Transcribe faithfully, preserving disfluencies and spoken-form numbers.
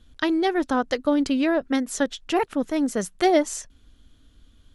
I never thought that going to Europe meant such dreadful things as this.